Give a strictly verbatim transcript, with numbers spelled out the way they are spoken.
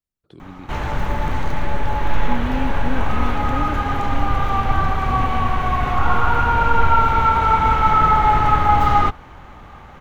تقولي لي ايه؟